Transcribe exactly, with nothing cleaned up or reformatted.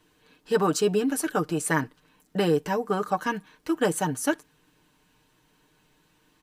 Hiệp hội Chế biến và Xuất khẩu Thủy sản để tháo gỡ khó khăn, thúc đẩy sản xuất,